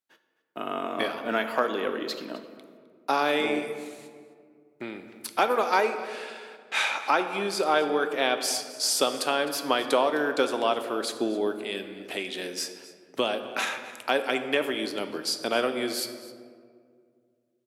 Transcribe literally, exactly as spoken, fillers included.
Uh, yeah. And I hardly ever use Keynote. I, hmm, I don't know. I, I use iWork apps sometimes. My daughter does a lot of her schoolwork in Pages, but I, I never use Numbers, and I don't use